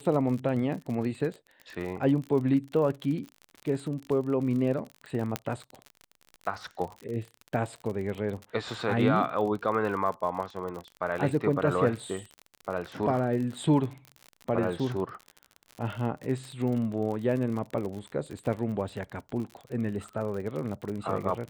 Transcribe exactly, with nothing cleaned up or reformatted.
a la montaña, como dices, sí. Hay un pueblito aquí que es un pueblo minero que se llama Taxco. Taxco. Es Taxco de Guerrero. Eso sería, ahí, ubícame en el mapa más o menos, para el este o para el oeste, el, para el sur. Para el sur, para, para el, el sur. sur. Ajá, es rumbo, ya en el mapa lo buscas, está rumbo hacia Acapulco, en el estado de Guerrero, en la provincia Acapulco. de Guerrero.